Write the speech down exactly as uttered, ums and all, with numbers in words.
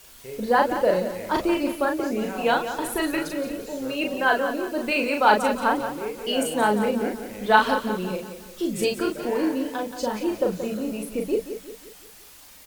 ਰੱਦ ਕਰਨ ਅਤੇ ਰਿਫੰਡ ਨੀਤੀਆਂ ਅਸਲ ਵਿੱਚ ਮੇਰੀ ਉਮੀਦ ਨਾਲੋਂ ਵੀ ਵਧੇਰੇ ਵਾਜਬ ਹਨ। ਇਸ ਨਾਲ ਮੈਨੂੰ ਰਾਹਤ ਮਿਲੀ ਹੈ ਕਿ ਜੇਕਰ ਕੋਈ ਵੀ ਅਣਚਾਹੀ ਤਬਦੀਲੀ ਦੀ ਸਥਿਤੀ